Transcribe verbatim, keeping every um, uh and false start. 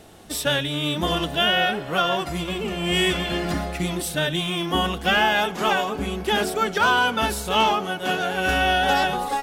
سلیم القلب را بین که این سلیم القلب را بین که از کجا مست آمده است.